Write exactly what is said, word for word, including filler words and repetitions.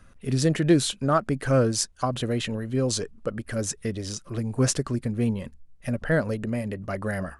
It is introduced not because observation reveals it, but because it is linguistically convenient and apparently demanded by grammar.